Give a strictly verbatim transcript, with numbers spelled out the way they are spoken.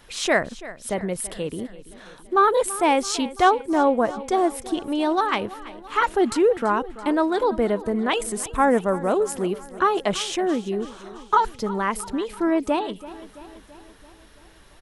Sure, said Miss Katy. Lana says she don't know what does keep me alive. Half a dewdrop and a little bit of the nicest part of a rose leaf, I assure you, often last me for a day.